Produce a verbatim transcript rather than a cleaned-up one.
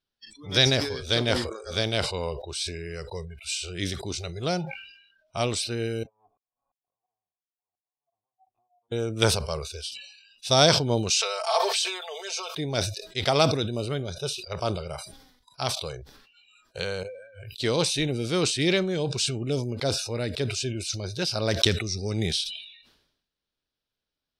Δεν έχω, δεν, έχω, δεν έχω ακούσει ακόμη τους ειδικούς να μιλάνε. Άλλωστε ε, δεν θα πάρω θέση. Θα έχουμε όμως άποψη. Νομίζω ότι οι, μαθητές, οι καλά προετοιμασμένοι μαθητές πάντα γράφουν. Αυτό είναι. Ε, και όσοι είναι βεβαίως ήρεμοι, όπου συμβουλεύουμε κάθε φορά και τους ίδιους τους μαθητές, αλλά και τους γονείς.